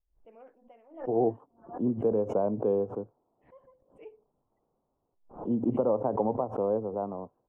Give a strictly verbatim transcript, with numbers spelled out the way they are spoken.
Tenemos, tenemos la Uf, interesante eso. Sí. Y, y pero, o sea, ¿cómo pasó eso? O sea, no,